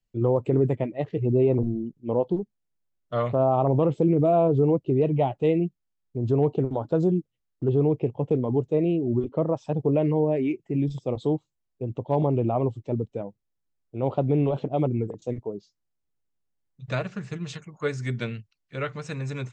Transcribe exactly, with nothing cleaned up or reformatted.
اللي هو الكلب ده كان اخر هديه من مراته. اه. فعلى مدار الفيلم بقى جون ويك بيرجع تاني من جون ويك المعتزل لجون ويك القاتل المأجور تاني، وبيكرس حياته كلها ان هو يقتل يوسف تراسوف انتقاما للي عمله في الكلب بتاعه، ان هو خد منه اخر امل انه يبقى انسان كويس. انت عارف الفيلم شكله كويس جدا، ايه رايك مثلا ننزل